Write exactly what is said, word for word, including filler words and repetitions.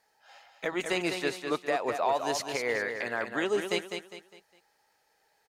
Everything is just looked at with all this care, and I really think